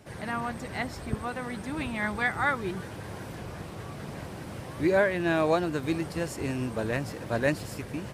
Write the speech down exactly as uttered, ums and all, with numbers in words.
And I want to ask you, what are we doing here? Where are we? We are in uh, one of the villages in Valencia, Valencia City.